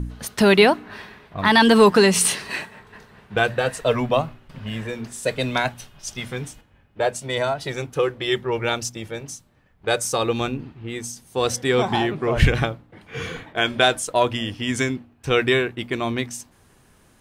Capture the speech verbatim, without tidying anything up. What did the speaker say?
third year, um, and I'm the vocalist. That That's Aruba. He's in second math, Stephens. That's Neha. She's in third B A program, Stephens. That's Solomon. He's first year B A program. And that's Augie. He's in third year economics.